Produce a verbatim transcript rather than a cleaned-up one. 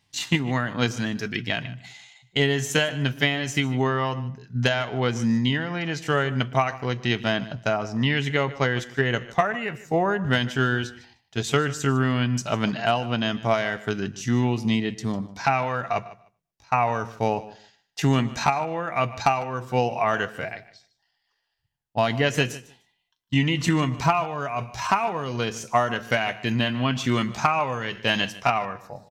You weren't listening to the beginning. It is set in a fantasy world that was nearly destroyed in an apocalyptic event a thousand years ago. Players create a party of four adventurers to search the ruins of an elven empire for the jewels needed to empower a powerful to empower a powerful artifact. Well, I guess it's you need to empower a powerless artifact, and then once you empower it, then it's powerful.